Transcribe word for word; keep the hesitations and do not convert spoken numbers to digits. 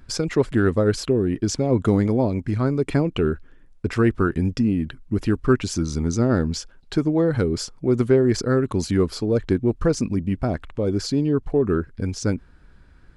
The central figure of our story is now going along behind the counter, a draper indeed, with your purchases in his arms, to the warehouse, where the various articles you have selected will presently be packed by the senior porter and sent